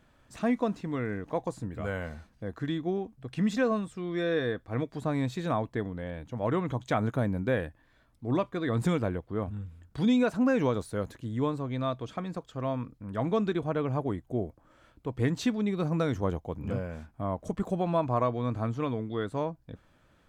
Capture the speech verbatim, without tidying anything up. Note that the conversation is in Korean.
상위권 팀을 꺾었습니다. 네. 네, 그리고 또 김시래 선수의 발목 부상인 시즌 아웃 때문에 좀 어려움을 겪지 않을까 했는데 놀랍게도 연승을 달렸고요. 음. 분위기가 상당히 좋아졌어요. 특히 이원석이나 또 차민석처럼 영건들이 활약을 하고 있고 또 벤치 분위기도 상당히 좋아졌거든요. 네. 어, 코피 코번만 바라보는 단순한 농구에서